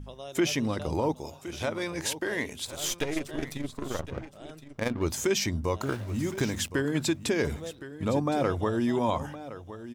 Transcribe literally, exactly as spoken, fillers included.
Fishing like a local is having an experience that stays with you forever. And with Fishing Booker, you can experience it too, no matter where you are.